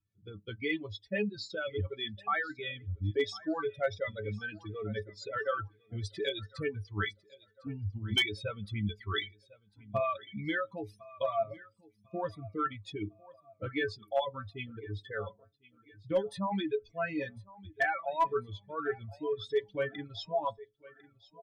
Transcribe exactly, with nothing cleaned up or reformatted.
The, the game was ten to seven for the entire game. They scored a touchdown like a minute to go to make it. Or it was ten to three. Make it seventeen to three. Uh, miracle uh, fourth and thirty-two against an Auburn team that was terrible. Don't tell me that playing at Auburn was harder than Florida State playing in the swamp